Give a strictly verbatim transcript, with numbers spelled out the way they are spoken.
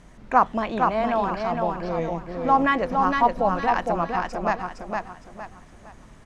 กลับมาอีกแน่นอนค่ะบอกเลยรอบหน้าเดี๋ยวจะพาครอบครัวมาด้วยอาจจะมาพาจากแบบ